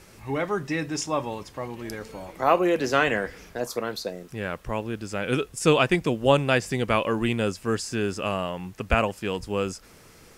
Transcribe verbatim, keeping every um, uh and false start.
Whoever did this level, it's probably their fault. Probably a designer. That's what I'm saying. Yeah, probably a designer. So I think the one nice thing about Arenas versus um, the Battlefields was